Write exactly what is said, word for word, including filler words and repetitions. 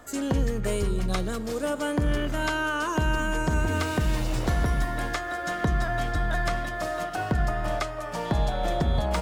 சிந்தை நலமுற வந்தாய்.